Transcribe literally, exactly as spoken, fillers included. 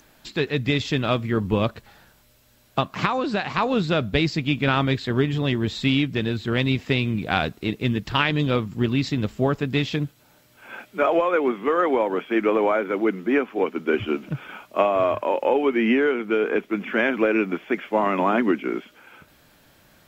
edition of your book. Um, how is that? How was uh, Basic Economics originally received, and is there anything uh, in, in the timing of releasing the fourth edition? No, well, it was very well received. Otherwise, there wouldn't be a fourth edition. uh, over the years, the, it's been translated into six foreign languages.